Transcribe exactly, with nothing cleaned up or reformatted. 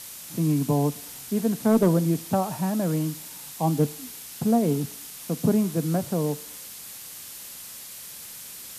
singing bowls. Even further, when you start hammering on the place, so putting the metal